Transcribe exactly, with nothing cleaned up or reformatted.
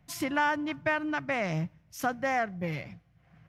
sila ni Bernabe sa Derbe.